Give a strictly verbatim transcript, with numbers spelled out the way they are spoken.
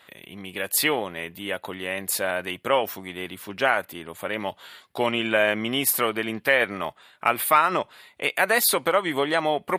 immigrazione, di accoglienza dei profughi, dei rifugiati. Lo faremo con il ministro dell'Interno Alfano. E adesso però vi vogliamo proporre